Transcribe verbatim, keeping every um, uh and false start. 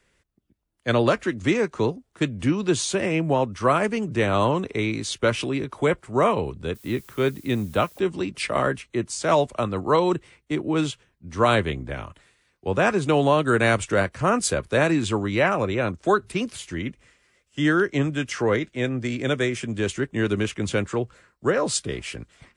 An electric vehicle could do the same while driving down a specially equipped road, that it could inductively charge itself on the road it was driving down. Well, that is no longer an abstract concept. That is a reality on fourteenth Street here in Detroit in the Innovation District near the Michigan Central Rail Station.